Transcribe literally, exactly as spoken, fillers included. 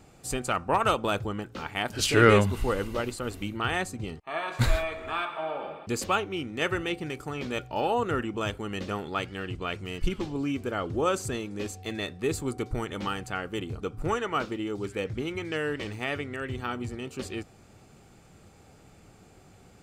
Since I brought up black women, I have to That's say true. this before everybody starts beating my ass again. Hashtag not all. Despite me never making the claim that all nerdy black women don't like nerdy black men, people believe that I was saying this and that this was the point of my entire video. The point of my video was that being a nerd and having nerdy hobbies and interests is